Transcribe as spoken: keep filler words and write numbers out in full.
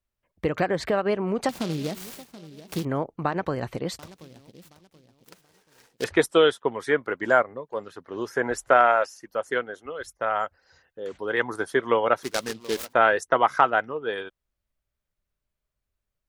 Pero claro, es que va a haber muchas familias que no van a poder hacer esto. Es que esto es como siempre, Pilar, ¿no? Cuando se producen estas situaciones, ¿no? Esta, eh, podríamos decirlo gráficamente, esta, esta bajada, ¿no? De